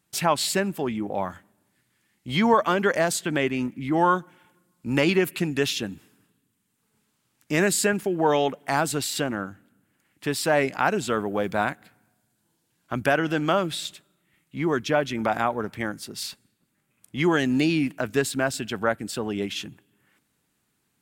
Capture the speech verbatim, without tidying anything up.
how sinful you are. You are underestimating your native condition in a sinful world as a sinner to say, I deserve a way back. I'm better than most. You are judging by outward appearances. You are in need of this message of reconciliation.